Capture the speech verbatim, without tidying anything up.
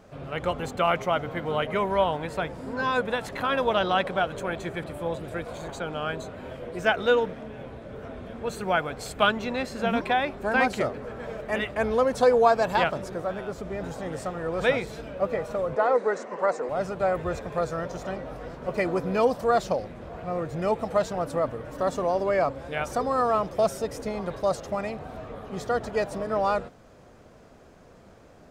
And I got this diatribe of people like, you're wrong. It's like, no, but that's kind of what I like about the twenty-two fifty-fours and the thirty-six oh nines, is that little, what's the right word, sponginess, is that mm-hmm. okay? Very Thank much you. So. And, and let me tell you why that happens, because yeah. I think this will be interesting to some of your listeners. Please. Okay, so a diode bridge compressor. Why is a diode bridge compressor interesting? Okay, with no threshold, in other words, no compression whatsoever, threshold all the way up, yeah. somewhere around plus sixteen to plus twenty, you start to get some interlock